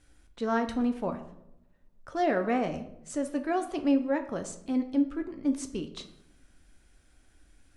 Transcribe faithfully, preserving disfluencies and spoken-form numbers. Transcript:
July twenty-fourth. Claire Ray says the girls think me reckless and imprudent in speech.